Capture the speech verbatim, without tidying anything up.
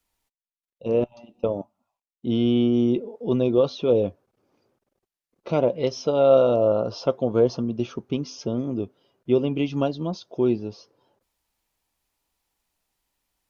É, então. E o negócio é, cara, essa, essa conversa me deixou pensando e eu lembrei de mais umas coisas.